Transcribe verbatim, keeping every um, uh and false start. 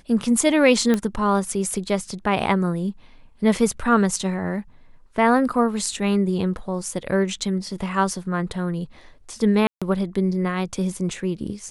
In consideration of the policies suggested by Emily, and of his promise to her, Valancourt restrained the impulse that urged him to the house of Montoni to demand what had been denied to his entreaties.